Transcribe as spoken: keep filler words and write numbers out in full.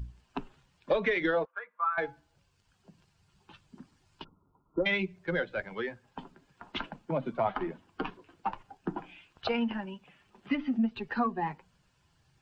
Okay, girl, take five. Janie, come here a second, will you? He wants to talk to you. Jane, honey, this is Mister Kovac.